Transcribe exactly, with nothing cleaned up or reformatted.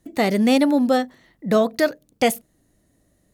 തരുന്നതിന് മുമ്പ് doctor test